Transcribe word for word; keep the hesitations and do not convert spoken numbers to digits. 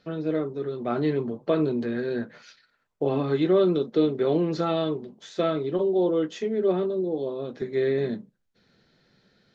하는 사람들은 많이는 못 봤는데, 와, 이런 어떤 명상, 묵상, 이런 거를 취미로 하는 거가 되게